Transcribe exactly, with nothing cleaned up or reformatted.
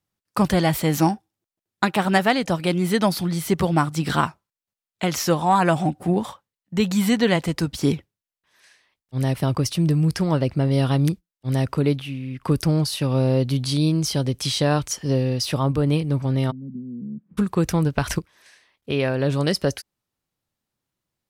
Quand elle a seize ans, un carnaval est organisé dans son lycée pour Mardi Gras. Elle se rend alors en cours, déguisée de la tête aux pieds. On a fait un costume de mouton avec ma meilleure amie. On a collé du coton sur euh, du jean, sur des t-shirts, euh, sur un bonnet. Donc on est en full coton de partout. Et euh, la journée se passe tout